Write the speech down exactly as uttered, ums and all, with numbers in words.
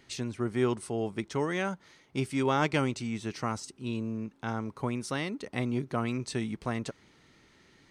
revealed for Victoria. If you are going to use a trust in um, Queensland and you're going to, you plan to